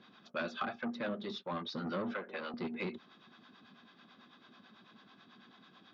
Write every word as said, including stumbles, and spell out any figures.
whereas high fertility swamps and low fertility peat